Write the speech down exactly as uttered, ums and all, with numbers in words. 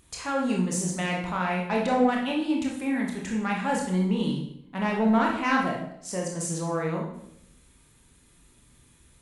Tell you, Missus Magpie, I don't want any interference between my husband and me, and I will not have it, says Missus Oriole.